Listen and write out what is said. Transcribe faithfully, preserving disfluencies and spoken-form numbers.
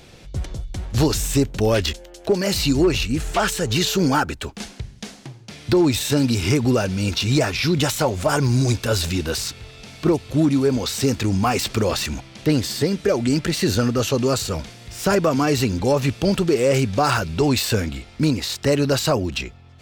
Você pode. Comece hoje e faça disso um hábito. Doe sangue regularmente e ajude a salvar muitas vidas. Procure o Hemocentro mais próximo. Tem sempre alguém precisando da sua doação. Saiba mais em gov ponto br barra doe sangue. Ministério da Saúde.